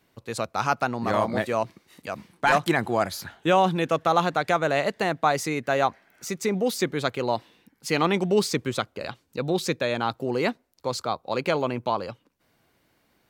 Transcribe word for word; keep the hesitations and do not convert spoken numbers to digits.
Haluttiin soittaa hätänumeroa, mutta joo. Ja, pähkinänkuoressa. Joo, niin tota, lähdetään kävelemään eteenpäin siitä ja sitten siinä bussipysäkillä on, siinä on niinku bussipysäkkejä ja bussit ei enää kulje, koska oli kello niin paljon.